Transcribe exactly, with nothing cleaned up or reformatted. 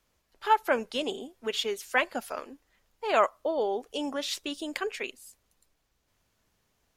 Apart from Guinea, which is francophone, they are all English-speaking countries.